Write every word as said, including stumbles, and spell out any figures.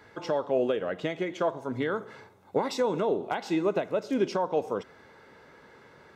charcoal later. I can't get charcoal from here. Or actually, oh no, actually, let that, let's do the charcoal first.